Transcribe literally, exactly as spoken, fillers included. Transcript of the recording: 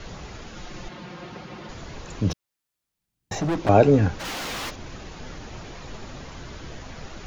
Себе парня.